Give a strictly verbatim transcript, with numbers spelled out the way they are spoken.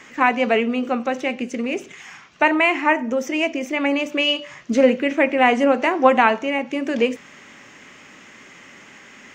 खाद या vermi compost या किचन वेस्ट, पर मैं हर दूसरे या तीसरे महीने इसमें जो लिक्विड फर्टिलाइजर होता है वो डालती रहती हूँ। तो देख